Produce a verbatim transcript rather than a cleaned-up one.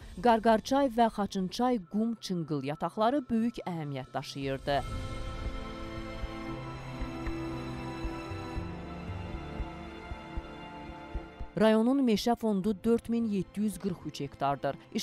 Qarqarçay və Xaçınçay qum çınqıl yataqları böyük əhəmiyyət daşıyırdı. Rayonun meşə fondu dörd min yeddi yüz qırx üç hektardır.